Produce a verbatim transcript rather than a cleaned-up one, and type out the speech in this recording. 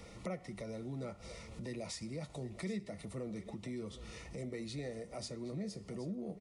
práctica de alguna de las ideas concretas que fueron discutidos en Beijing hace algunos meses, pero hubo